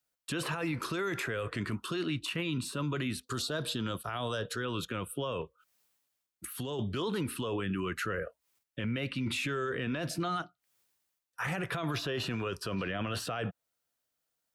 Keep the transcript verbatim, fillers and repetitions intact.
just how you clear a trail can completely change somebody's perception of how that trail is going to flow. Flow, building flow into a trail and making sure, and that's not, I had a conversation with somebody, I'm going to side